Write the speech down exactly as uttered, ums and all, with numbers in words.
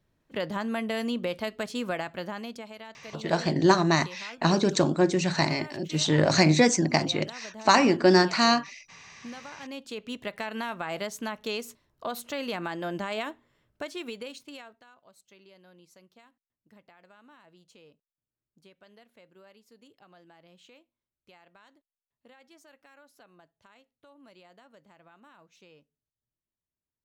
પ્રધાનમંડળની બેઠક પછી વડાપ્રધાને જાહેરાત કરી 觉得很浪漫，然后就整个就是很就是很热情的感觉。法语歌呢，它 નવા અને ચેપી પ્રકારના વાયરસના કેસ ઓસ્ટ્રેલિયામાં નોંધાયા પછી વિદેશથી આવતા ઓસ્ટ્રેલિયનોની સંખ્યા ઘટાડવામાં આવી છે, જે પંદર ફેબ્રુઆરી સુધી અમલમાં રહેશે. ત્યારબાદ રાજ્ય સરકારો સંમત થાય તો મર્યાદા વધારવામાં આવશે.